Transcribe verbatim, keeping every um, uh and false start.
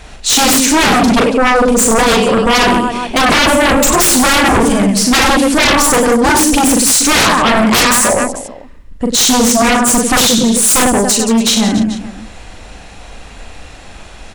She is trying to get hold of his leg or body, and therefore twists round with him so that he flops like a loose piece of strap on an axle. But she is not sufficiently supple to reach him.